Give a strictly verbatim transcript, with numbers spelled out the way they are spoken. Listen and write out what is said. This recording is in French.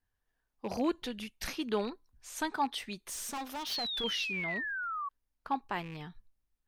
Route du Tridon, cinquante-huit, cent vingt Château-Chinon, Campagne